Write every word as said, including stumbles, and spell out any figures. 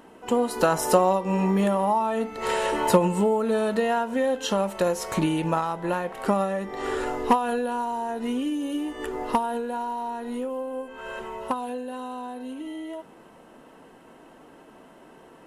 Trost, das sorgen mir heut. Zum Wohle der Wirtschaft, das Klima bleibt kalt. Holladi, holladio, holladi.